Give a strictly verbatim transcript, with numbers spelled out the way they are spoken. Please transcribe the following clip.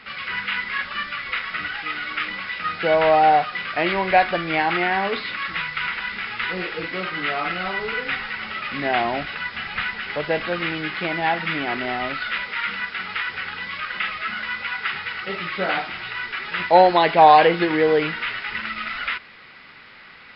So, uh, anyone got the Meow Meows? Wait, it goes Meow Meow later? No. But that doesn't mean you can't have the Meow Meows. It's a trap. Oh my god, is it really?